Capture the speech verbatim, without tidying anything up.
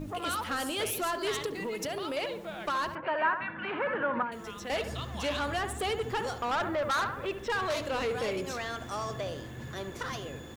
स्थानीय स्वादिष्ट भोजन में पाक कला में एहन रोमांच छै जे हमरा सदिखन और लेबाक इच्छा होइत रहैत अछि।